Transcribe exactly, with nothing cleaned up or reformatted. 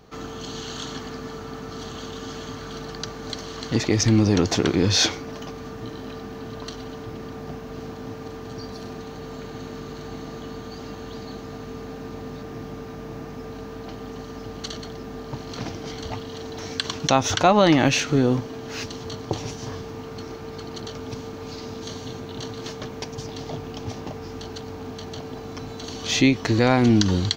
Es que hacemos del otro Dios. Tá a ficar bem, acho eu. Chique grande.